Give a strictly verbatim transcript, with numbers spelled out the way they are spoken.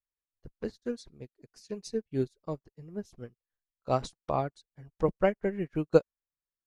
The Pistols make extensive use of the investment, cast parts and proprietary rigor.